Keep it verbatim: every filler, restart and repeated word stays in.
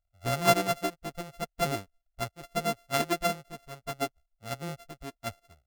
জানুয়ারি মাসের প্রথম সপ্তাহে পাকিস্তানের সাইবেরিয়ান উপত্যকায় নতুন স্থিতি আসছে।